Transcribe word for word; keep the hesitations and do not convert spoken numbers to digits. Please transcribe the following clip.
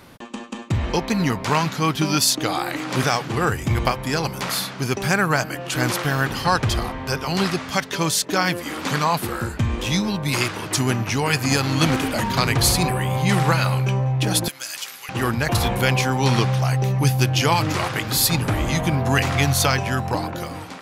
Open your Bronco to the sky without worrying about the elements with a panoramic, transparent hardtop that only the Putco Skyview can offer. You will be able to enjoy the unlimited iconic scenery year-round. Just imagine what your next adventure will look like with the jaw-dropping scenery you can bring inside your Bronco.